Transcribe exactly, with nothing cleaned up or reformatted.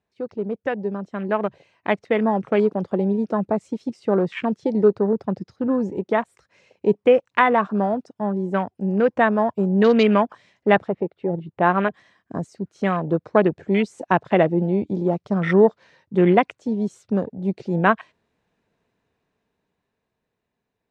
que les méthodes de maintien de l'ordre actuellement employées contre les militants pacifiques sur le chantier de l'autoroute entre Toulouse et Castres étaient alarmantes, en visant notamment et nommément la préfecture du Tarn. Un soutien de poids de plus après la venue, il y a quinze jours, de l'activisme du climat